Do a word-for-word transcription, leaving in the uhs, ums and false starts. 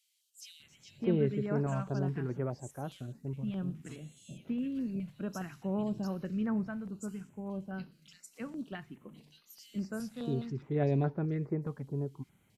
Sí, Siempre te sí, sí, llevas no, trabajo a la también te lo casa. llevas a casa, cien por ciento. Siempre. Sí, preparas cosas o terminas usando tus propias cosas. Es un clásico. Sí, Entonces, sí, sí, además también siento que tiene como